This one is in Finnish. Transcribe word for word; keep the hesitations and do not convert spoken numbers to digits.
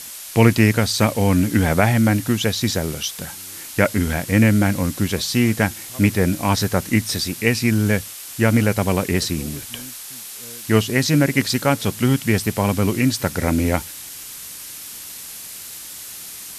Politiikassa on yhä vähemmän kyse sisällöstä ja yhä enemmän on kyse siitä, miten asetat itsesi esille ja millä tavalla esiinnyt. Jos esimerkiksi katsot lyhytviestipalvelu Instagramia,